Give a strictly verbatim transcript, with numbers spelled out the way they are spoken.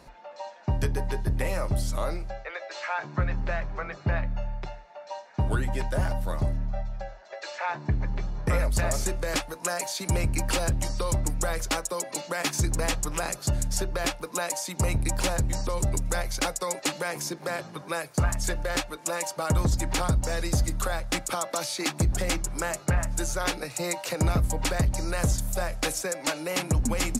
Damn, son. And if it's hot, run it back, run it back. Where you get that from? If it's hot, damn, son. Sit back, relax, she make it clap. You throw the racks, I throw the racks. Sit back, relax. Sit back, relax, she make it clap. You throw the racks, I throw the racks. Sit back, relax. Sit back, relax. Bottles get popped, baddies get cracked. We pop our shit, get paid to Mac. Designer here cannot fall back, and that's a fact. They said my name the way